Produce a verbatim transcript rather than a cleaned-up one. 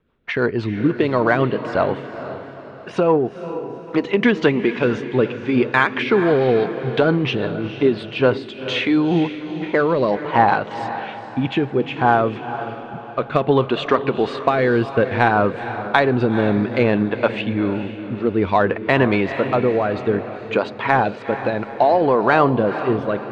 is looping around itself. So it's interesting because like the actual dungeon is just two parallel paths, each of which have a couple of destructible spires that have items in them and a few really hard enemies, but otherwise they're just paths. But then all around us is like